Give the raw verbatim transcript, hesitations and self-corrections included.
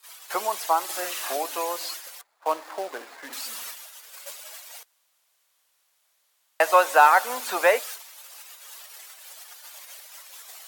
fünfundzwanzig Fotos von Vogelfüßen. Er soll sagen, zu welchem